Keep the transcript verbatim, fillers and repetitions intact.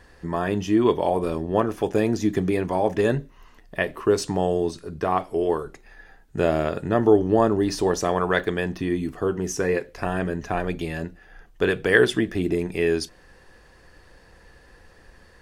Remind you of all the wonderful things you can be involved in at chris moles dot org. The number one resource I want to recommend to you, you've heard me say it time and time again, but it bears repeating, is